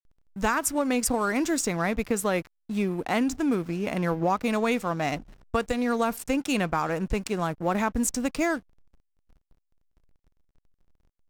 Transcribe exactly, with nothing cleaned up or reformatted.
that's what makes horror interesting, right? Because like you end the movie and you're walking away from it, but then you're left thinking about it and thinking like, what happens to the character?